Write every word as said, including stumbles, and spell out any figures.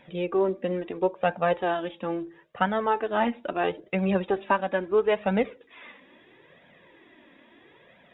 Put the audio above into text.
Diego und bin mit dem Rucksack weiter Richtung Panama gereist, aber ich, irgendwie habe ich das Fahrrad dann so sehr vermisst.